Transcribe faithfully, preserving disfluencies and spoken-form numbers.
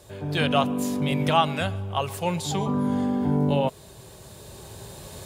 døde at min granne, Alfonso, og